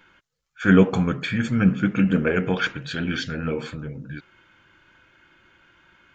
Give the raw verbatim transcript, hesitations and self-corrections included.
Für Lokomotiven entwickelte Maybach spezielle schnell laufende Motoren.